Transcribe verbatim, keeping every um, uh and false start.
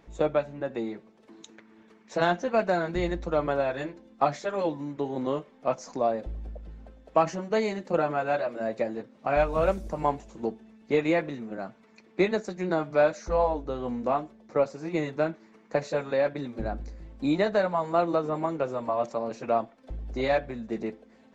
söhbətində deyib. Sənədçi bədənində yeni törəmələrin aşkar olunduğunu açıqlayıb. Başımda yeni törəmələr əmələ gəlir. Ayaqlarım tamam tutulub. Yeriyə bilmirəm. Bir neçə gün əvvəl şüa aldığımdan prosesi yenidən təkrarlaya bilmirəm. İynə dərmanlarla zaman qazanmağa çalışıram, deyə bildirib.